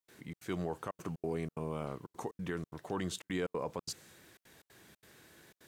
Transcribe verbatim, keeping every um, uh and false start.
you feel more comfortable, you know, uh, record, during the recording studio, up on